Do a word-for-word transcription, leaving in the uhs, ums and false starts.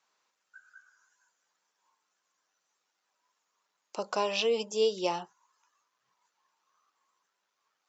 покажи где я